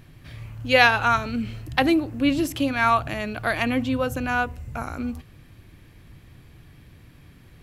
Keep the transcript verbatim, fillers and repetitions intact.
Yeah, um, I think we just came out and our energy wasn't up. Um,